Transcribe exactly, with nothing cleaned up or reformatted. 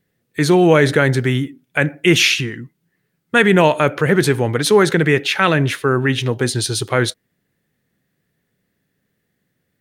is always going to be an issue. Maybe not a prohibitive one, but it's always going to be a challenge for a regional business as opposed